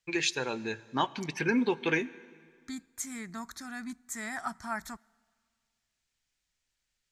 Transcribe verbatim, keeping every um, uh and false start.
Geçti herhalde. Ne yaptın? Bitirdin mi doktorayı? Bitti. Doktora bitti. Apar top